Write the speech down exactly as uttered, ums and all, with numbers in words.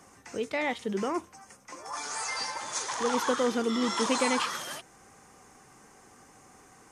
Oi, internet, tudo bom? Toda vez que eu tô usando o Bluetooth, a internet